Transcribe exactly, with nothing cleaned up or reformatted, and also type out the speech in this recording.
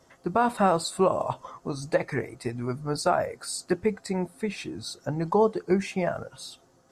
The bathhouse floor was decorated with mosaics depicting fishes and the god Oceanus.